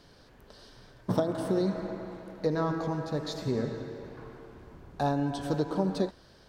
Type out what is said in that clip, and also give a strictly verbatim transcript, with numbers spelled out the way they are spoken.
Thankfully, in our context here, and for the context